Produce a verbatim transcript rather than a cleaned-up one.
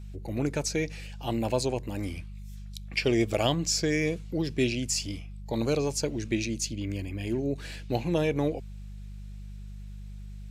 komunikaci a navazovat na ní. Čili v rámci už běžící konverzace, už běžící výměny mailů mohl najednou